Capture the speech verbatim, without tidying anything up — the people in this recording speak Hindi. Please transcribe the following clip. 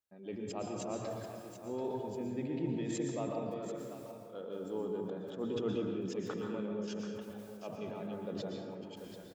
लेकिन साथ ही साथ वो ज़िंदगी की बेसिक बातों पर अ, ज़ोर देता है, छोटी-छोटी बेसिक ह्यूमन इमोशन अपनी कहानी में दर्शाने की कोशिश करता है।